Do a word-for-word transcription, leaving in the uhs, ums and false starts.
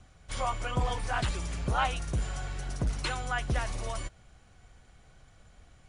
Dropping lows, I do like. Don't like that boy.